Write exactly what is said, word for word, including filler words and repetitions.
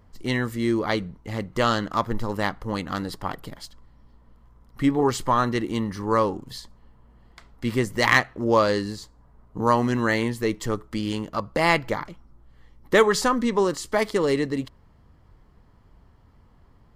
interview I had done up until that point on this podcast. People responded in droves because that was Roman Reigns they took being a bad guy. There were some people that speculated that he